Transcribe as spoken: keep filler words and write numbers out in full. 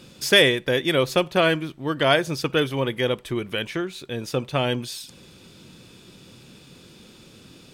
say that, you know, sometimes we're guys and sometimes we want to get up to adventures, and sometimes